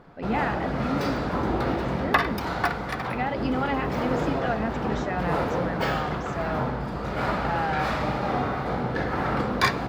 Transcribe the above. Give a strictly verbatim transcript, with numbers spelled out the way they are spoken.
But yeah, I got it. You know what I have to do with Steve though? I have to give a shout out to my mom. So, uh,